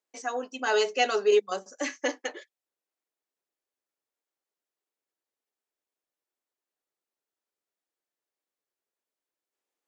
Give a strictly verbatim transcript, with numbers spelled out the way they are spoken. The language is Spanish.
esa última vez que nos vimos.